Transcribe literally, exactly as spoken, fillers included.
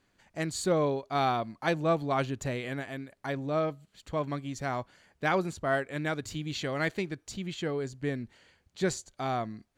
And so um, I love La Jetée, and and I love twelve Monkeys, how that was inspired, and now the T V show. And I think the T V show has been just um,